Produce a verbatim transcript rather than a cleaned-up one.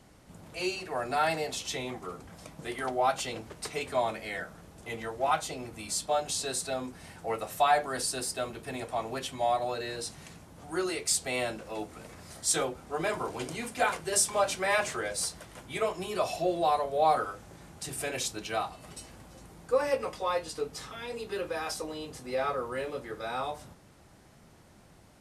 eight or a nine inch chamber that you're watching take on air, and you're watching the sponge system or the fibrous system, depending upon which model it is, really expand open. So remember, when you've got this much mattress, you don't need a whole lot of water to finish the job. Go ahead and apply just a tiny bit of Vaseline to the outer rim of your valve.